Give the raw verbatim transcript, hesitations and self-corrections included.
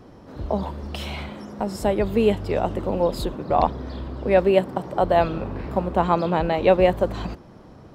Och alltså så här, jag vet ju att det kommer gå superbra. Och jag vet att Adem kommer ta hand om henne. Jag vet att han